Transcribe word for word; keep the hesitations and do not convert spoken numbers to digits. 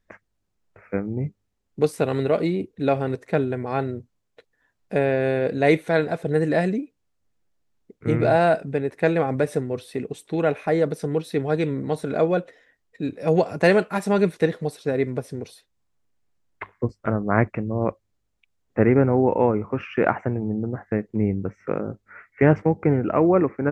فاهمني؟ بص انا من رايي لو هنتكلم عن آه لعيب فعلا قفل النادي الاهلي، امم. يبقى بنتكلم عن باسم مرسي الاسطوره الحيه. باسم مرسي مهاجم مصر الاول، ال- هو تقريبا احسن مهاجم في تاريخ مصر تقريبا باسم مرسي. بص انا معاك ان هو تقريبا هو اه يخش احسن من ضمن احسن اتنين، بس آه، في ناس ممكن الاول وفي